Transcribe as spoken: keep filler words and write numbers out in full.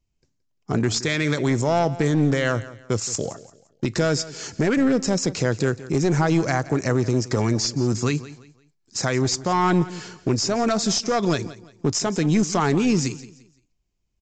Understanding that we've all been there before. Because maybe the real test of character isn't how you act when everything's going smoothly. It's how you respond when someone else is struggling with something you find easy.